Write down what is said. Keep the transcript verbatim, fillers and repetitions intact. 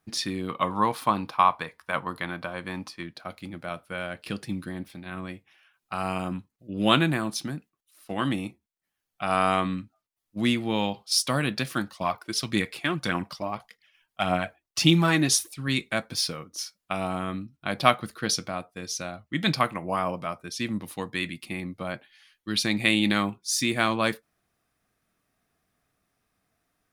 to a real fun topic that we're going to dive into, talking about the Kill Team Grand Finale. Um, one announcement for me. Um, we will start a different clock. This will be a countdown clock. Uh, T minus three episodes. Um, I talked with Chris about this. Uh, we've been talking a while about this, even before baby came, but we were saying, hey, you know, see how life